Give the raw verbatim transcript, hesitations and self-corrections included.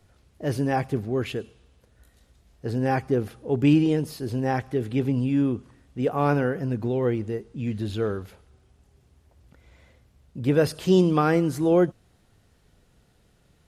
as an act of worship, as an act of obedience, as an act of giving you the honor and the glory that you deserve. Give us keen minds, Lord,